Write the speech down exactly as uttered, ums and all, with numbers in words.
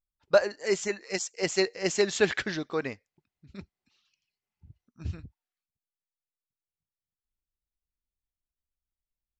Bah, et c'est et c'est- et c'est- et c'est le seul que je connais.